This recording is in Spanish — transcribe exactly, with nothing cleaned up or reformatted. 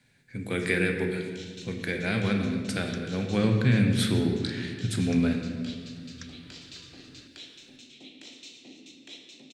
en cualquier época, porque era, bueno, o sea, era un juego que en su, en su momento